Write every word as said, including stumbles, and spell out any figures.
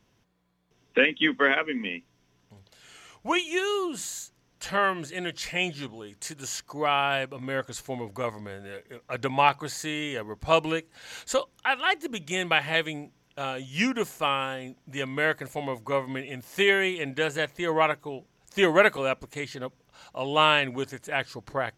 Thank you for having me. We use terms interchangeably to describe America's form of government, a, a democracy, a republic. So I'd like to begin by having uh, you define the American form of government in theory, and does that theoretical theoretical application align with its actual practice?